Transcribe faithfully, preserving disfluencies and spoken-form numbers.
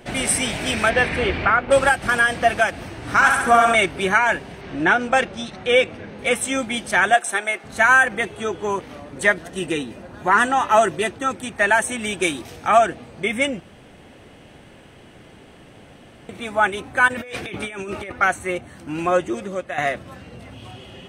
PC की मदद से बागडोगरा थाना अंतर्गत हासुआ में बिहार नंबर की एक एसयूवी चालक समेत चार व्यक्तियों को जब्त की गई। वाहनों और व्यक्तियों की तलाशी ली गई और विभिन्न इक्यानवे एटीएम उनके पास से मौजूद होता है।